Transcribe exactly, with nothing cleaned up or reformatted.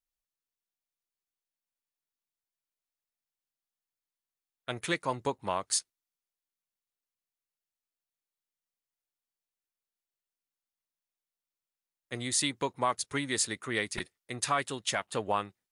and click on Bookmarks. And you see bookmarks previously created, entitled Chapter one,